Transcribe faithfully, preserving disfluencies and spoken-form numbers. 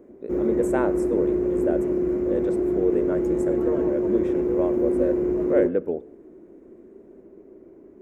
I mean, the sad story is that uh, just before the nineteen seventy-nine revolution, Iran was a very liberal